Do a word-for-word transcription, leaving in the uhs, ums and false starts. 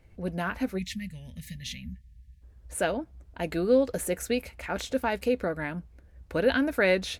would not have reached my goal of finishing. So I Googled a six-week Couch to five K program, put it on the fridge,